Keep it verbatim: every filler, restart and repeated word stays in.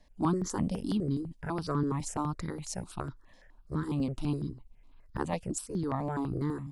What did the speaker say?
One Sunday evening, I was on my solitary sofa, lying in pain, as I can see you are lying now.